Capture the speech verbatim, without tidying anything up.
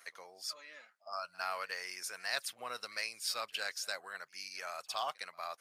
cycles oh, yeah. uh, nowadays, and that's one of the main subjects that we're going to be uh, talking about